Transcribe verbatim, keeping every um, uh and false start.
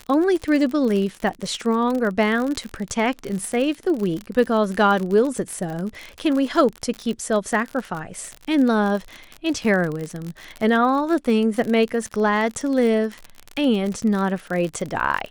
only through the belief that the strong are bound to protect and save the weak because God wills it so, can we hope to keep self-sacrifice and love and heroism and all the things that make us glad to live and not afraid to die.